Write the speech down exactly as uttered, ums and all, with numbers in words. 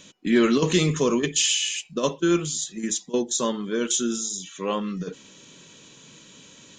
You're looking for witch doctors? He spoke some verses from the